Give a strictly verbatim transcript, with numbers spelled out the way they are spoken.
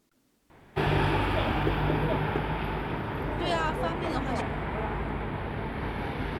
对啊，方便的话是